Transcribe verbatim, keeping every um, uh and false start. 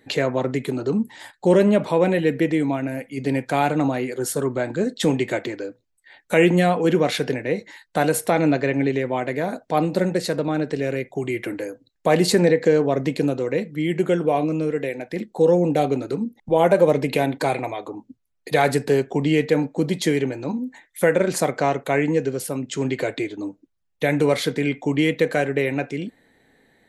സംഖ്യ വർദ്ധിക്കുന്നതും കുറഞ്ഞ ഭവന ലഭ്യതയുമാണ് ഇതിന് കാരണമായി റിസർവ് ബാങ്ക് ചൂണ്ടിക്കാട്ടിയത്. കഴിഞ്ഞ ഒരു വർഷത്തിനിടെ തലസ്ഥാന നഗരങ്ങളിലെ വാടക പന്ത്രണ്ട് ശതമാനത്തിലേറെ കൂടിയിട്ടുണ്ട്. പലിശ നിരക്ക് വർദ്ധിക്കുന്നതോടെ വീടുകൾ വാങ്ങുന്നവരുടെ എണ്ണത്തിൽ കുറവുണ്ടാകുന്നതും വാടക വർദ്ധിക്കാൻ കാരണമാകും. രാജ്യത്ത് കുടിയേറ്റം കുതിച്ചുയരുമെന്നും ഫെഡറൽ സർക്കാർ കഴിഞ്ഞ ദിവസം ചൂണ്ടിക്കാട്ടിയിരുന്നു. രണ്ടു വർഷത്തിൽ കുടിയേറ്റക്കാരുടെ എണ്ണത്തിൽ